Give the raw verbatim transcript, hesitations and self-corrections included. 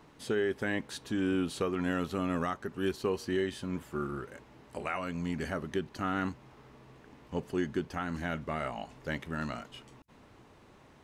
Say thanks to Southern Arizona Rocketry Association for allowing me to have a good time. Hopefully a good time had by all. Thank you very much.